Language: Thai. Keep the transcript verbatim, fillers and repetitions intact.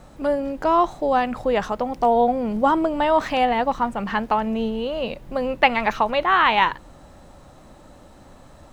มึงก็ควรคุยกับเขาตรงๆว่ามึงไม่โอเคแล้วกับความสัมพันธ์ตอนนี้มึงแต่งงานกับเขาไม่ได้อ่ะ